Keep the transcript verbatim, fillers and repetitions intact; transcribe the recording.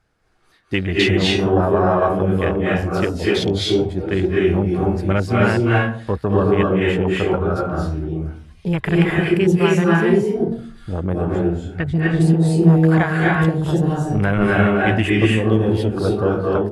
Ty většinou dává poměrně oxus, že ty jenom zmrazíme, potom máme jednu šoukata. Jak rychlíky zvládají zimu? Velmi dobře. Takže nemusím nějak chránit před mrazem. Ne, ne, ne, i když poměrně blízko leto, tak